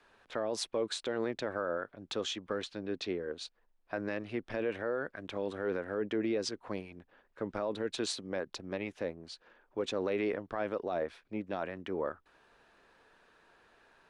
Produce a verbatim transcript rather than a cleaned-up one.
Charles spoke sternly to her until she burst into tears, and then he petted her and told her that her duty as a queen compelled her to submit to many things which a lady in private life need not endure.